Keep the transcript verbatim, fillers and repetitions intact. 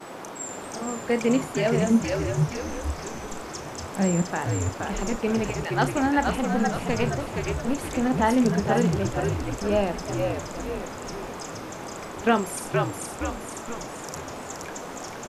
اه بجد نفسي قوي قوي قوي قوي. ايوه فعلا. دي حاجات جميله جدا، اصلا انا بحب الموسيقى جدا. نفسي كمان اتعلم الجيتار الالكتريكي. يا درامز.